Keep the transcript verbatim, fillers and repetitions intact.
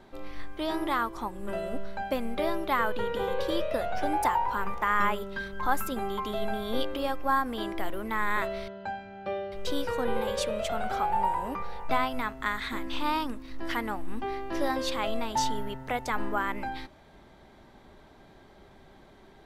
เรื่องราวของหนูเป็นเรื่องราวดีๆที่เกิดขึ้นจากความตายเพราะสิ่งดีๆนี้เรียกว่าเมนกรุณาที่คนในชุมชนของหนูได้นำอาหารแห้งขนมเครื่องใช้ในชีวิตประจำวัน